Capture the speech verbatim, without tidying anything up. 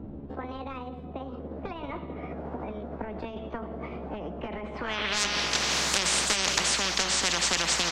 Poner a este pleno el proyecto eh, que resuelva este asunto cero cero cinco.